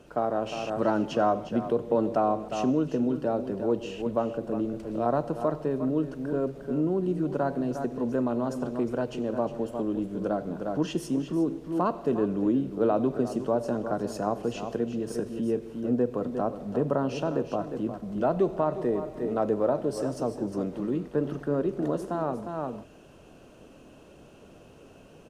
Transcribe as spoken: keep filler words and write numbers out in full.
Caraș, Vrancea, Victor Ponta și multe, multe alte voci, Ivan Cătălin, arată foarte mult că nu Liviu Dragnea este problema noastră, că îi vrea cineva postul lui Liviu Dragnea. Pur și simplu, faptele lui îl aduc în situația în care se află și trebuie să fie îndepărtat, debranșat de partid, dat deoparte în adevăratul sens al cuvântului, pentru că în ritmul ăsta